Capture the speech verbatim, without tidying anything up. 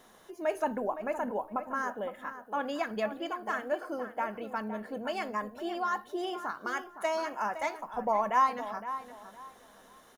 ไม่สะดวกไม่สะดวกมากๆเลยค่ะตอนนี้อย่างเดียวที่พี่ต้องการก็คือการรีฟันเงินคืนไม่อย่างนั้นพี่ว่าพี่สามารถแจ้งเอ่อแจ้งสคบได้นะคะ